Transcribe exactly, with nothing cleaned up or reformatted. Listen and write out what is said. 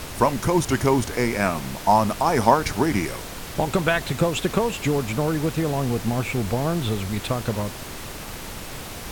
From Coast to Coast A M on iHeartRadio. Welcome back to Coast to Coast. George Noory with you along with Marshall Barnes as we talk about